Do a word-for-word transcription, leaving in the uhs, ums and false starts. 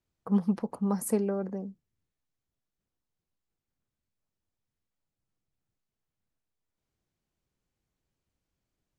como un poco más el orden.